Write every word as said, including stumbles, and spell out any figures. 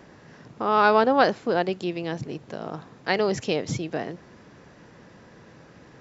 Oh, I wonder what food are they giving us later. I know it's K F C but